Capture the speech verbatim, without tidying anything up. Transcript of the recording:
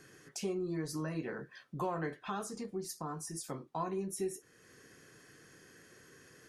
ten years later, garnered positive responses from audiences